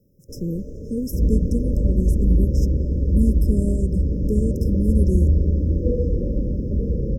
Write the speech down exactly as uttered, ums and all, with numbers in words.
to host big dinner parties in which we could build community.